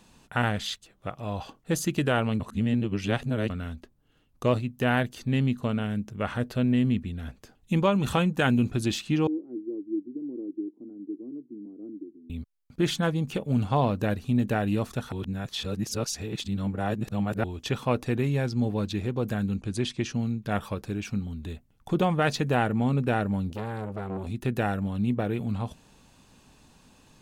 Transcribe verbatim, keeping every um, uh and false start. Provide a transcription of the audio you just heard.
اشک و آه، حسی که درمانگاهی من بجرح نرکنند، گاهی درک نمی کنند و حتی نمی بینند. این بار می خواهیم دندون پزشکی رو از زاویه دید مراجعه کنندگان و بیماران ببینیم. بشنویم که اونها در حین دریافت خدمات شادی ساس هشت نمرد آمده و چه خاطره ای از مواجهه با دندون پزشکشون در خاطرشون مونده. کدام وجه درمان و درمانگر و محیط درمانی برای اونها